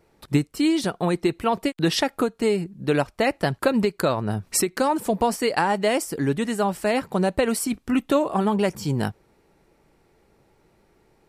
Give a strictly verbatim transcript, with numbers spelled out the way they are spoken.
Des tiges ont été plantées de chaque côté de leur tête comme des cornes. Ces cornes font penser à Hadès, le dieu des enfers, qu'on appelle aussi Pluto en langue latine.